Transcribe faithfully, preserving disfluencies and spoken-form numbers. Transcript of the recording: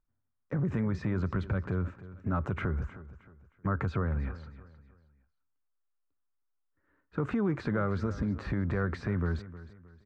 Everything we see is a perspective, not the truth. Marcus Aurelius. So a few weeks ago, I was listening to Derek Sabers,